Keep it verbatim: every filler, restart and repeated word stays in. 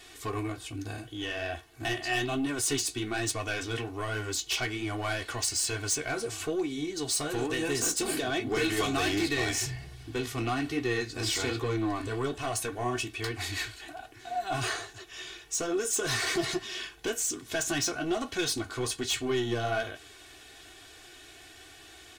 photographs from that. Yeah, and, and I never cease to be amazed by those little rovers chugging away across the surface. Was it four years or so? Four they're, years, they're still going. Well built for ninety days. By. Built for ninety days and still right. going on. They're well past their warranty period. uh, so let's. Uh, that's fascinating. So another person, of course, which we. Uh,